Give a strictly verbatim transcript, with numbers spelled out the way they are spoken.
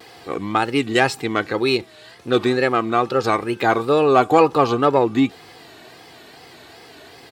Madrid, llàstima que avui no tindrem amb nosaltres el Ricardo, la qual cosa no vol dir